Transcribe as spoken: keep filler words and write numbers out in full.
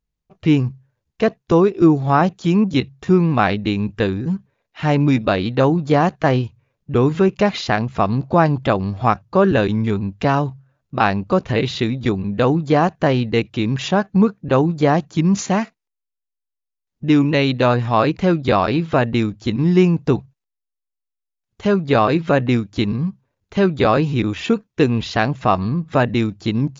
Thiên, cách tối ưu hóa chiến dịch thương mại điện tử. hai mươi bảy Đấu giá tay. Đối với các sản phẩm quan trọng hoặc có lợi nhuận cao, bạn có thể sử dụng đấu giá tay để kiểm soát mức đấu giá chính xác. Điều này đòi hỏi theo dõi và điều chỉnh liên tục. Theo dõi và điều chỉnh, theo dõi hiệu suất từng sản phẩm và điều chỉnh